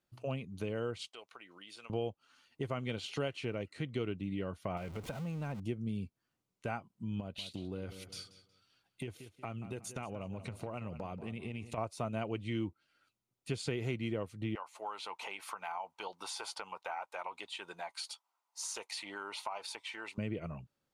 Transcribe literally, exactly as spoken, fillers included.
point there, still pretty reasonable. If I'm going to stretch it, I could go to D D R five, but that may not give me that much, much lift. lift. If, if I'm, that's, that's not what I'm looking for. I don't know, Bob. Any any thoughts on that? Would you just say, hey, D D R four is okay for now. Build the system with that. That'll get you the next six years, five, six years, maybe. I don't know.